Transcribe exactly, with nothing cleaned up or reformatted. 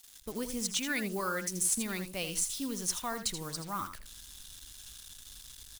but with his jeering words and sneering face, he was as hard to her as a rock.